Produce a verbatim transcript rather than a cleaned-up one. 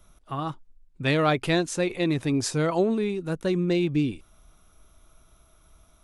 Ah, there I can't say anything, sir, only that they may be.